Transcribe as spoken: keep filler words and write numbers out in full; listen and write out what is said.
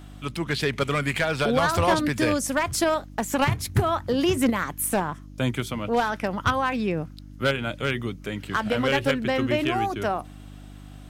Tu che sei padrone di casa, il nostro ospite. Welcome to Srečko, Srečko Lisinec. Thank you so much. Welcome. How are you? Very nice, very good, thank you. Abbiamo dato il benvenuto.